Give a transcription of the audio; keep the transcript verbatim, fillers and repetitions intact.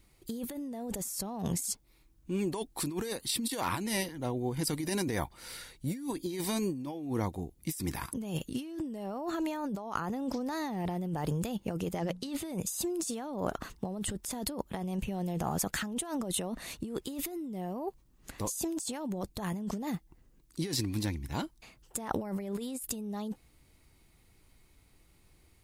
even know the songs. 음, 너 그 노래 심지어 안 해 라고 해석이 되는데요. You even know 라고 있습니다. 네, you know 하면 너 아는구나 라는 말인데 여기다가 even, 심지어, 뭐조차도 라는 표현을 넣어서 강조한 거죠. You even know, 너, 심지어 무엇도 아는구나. 이어지는 문장입니다. That were released in nineteen